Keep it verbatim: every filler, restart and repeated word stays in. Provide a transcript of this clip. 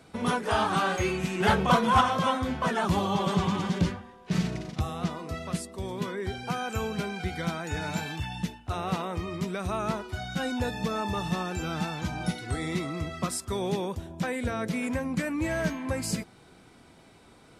Maghahari ng panghabang panahon. Ang Pasko'y araw ng bigayan, ang lahat ay nagmamahalan. Tuwing Pasko ay lagi ng ganyan, may